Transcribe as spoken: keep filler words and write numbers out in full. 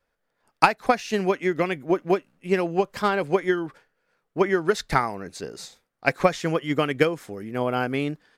I question what you're going to, what, what, you know, what kind of, what your, what your risk tolerance is. I question what you're going to go for. You know what I mean?